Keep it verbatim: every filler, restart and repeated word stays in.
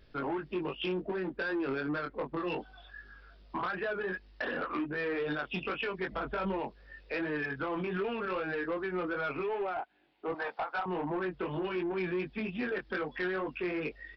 los últimos cincuenta años del Mercosur, más allá de, de la situación que pasamos en el dos mil uno, en el gobierno de la Rúa, donde pasamos momentos muy, muy difíciles, pero creo que